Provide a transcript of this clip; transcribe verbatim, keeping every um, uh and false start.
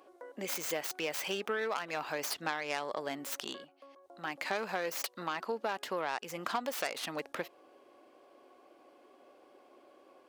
This is S B S Hebrew. I'm your host, Marielle Olensky. My co-host, Michael Bartura, is in conversation with Professor